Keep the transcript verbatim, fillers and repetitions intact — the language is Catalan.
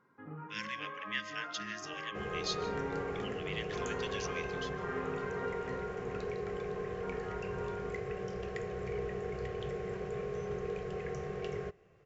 Va arribar primer a França des de l'illa Maurici, on l'havien introduït els jesuïtes.